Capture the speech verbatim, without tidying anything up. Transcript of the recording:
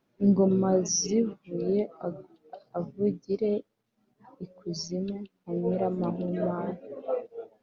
ingoma zivuye avugire ikuzimu nka nyiramahumane